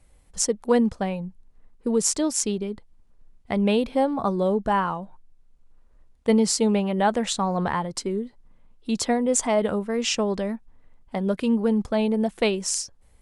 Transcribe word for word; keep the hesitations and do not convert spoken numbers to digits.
said Gwynplaine, who was still seated, and made him a low bow. Then, assuming another solemn attitude, he turned his head over his shoulder, and looking Gwynplaine in the face,